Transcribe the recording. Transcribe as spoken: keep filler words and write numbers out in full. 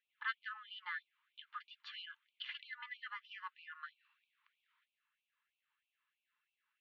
Ràdio Molina, el portitxero, i finalment a la badia d'Apioma.